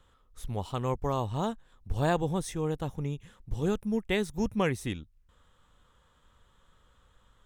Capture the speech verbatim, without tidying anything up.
শ্মশানৰ পৰা অহা ভয়াৱহ চিঞৰ এটা শুনি ভয়ত মোৰ তেজ গোট মাৰিছিল